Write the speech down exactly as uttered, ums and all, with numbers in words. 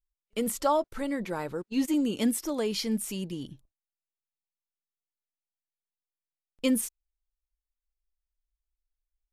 Install printer driver using the installation C D. Install